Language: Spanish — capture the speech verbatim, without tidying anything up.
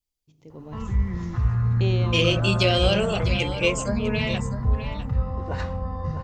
¿Viste cómo es? Em, Eh, y yo adoro dormir. Eso es una de las